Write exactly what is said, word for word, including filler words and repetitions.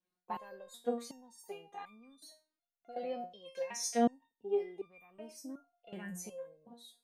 Para los próximos treinta años, William E. Gladstone y el liberalismo eran sinónimos.